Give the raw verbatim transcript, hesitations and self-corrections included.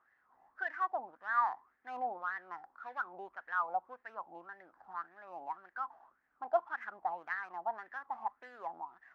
คือถ้าสมมติว่าในหนึ่งวันน่ะเขาหวังดีกับเราแล้วพูดประโยคนี้มาหนึ่งครั้งอะไรอย่างเงี้ยมันก็มันก็พอทำใจได้นะวันนั้นก็จะแฮปปี้อะหมอ